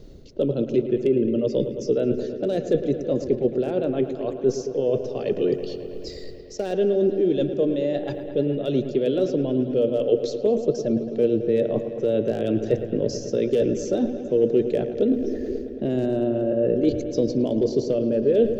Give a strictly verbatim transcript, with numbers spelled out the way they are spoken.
Da man kan klippe filmen og sånt. Så den, den er rett og slett blitt ganske populær. Den er gratis å ta i bruk. Så er det noen ulemper med appen allikevel som man bør være obs på. For eksempel ved at det er en tretten års grense for å bruke appen. Eh, likt sånn som med andre sosiale medier.